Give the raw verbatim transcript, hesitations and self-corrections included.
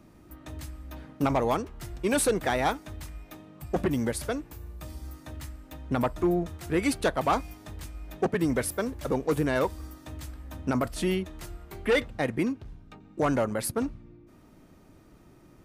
Number one, Innocent Kaya, opening batsman. Number two, Regis Chakaba, opening batsman এবং অধিনায়ক. Number three, Craig Ervin, one down batsman.